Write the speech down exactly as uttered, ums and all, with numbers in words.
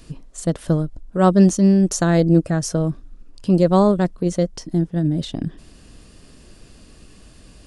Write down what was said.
said Philip. Robinson inside Newcastle can give all requisite information.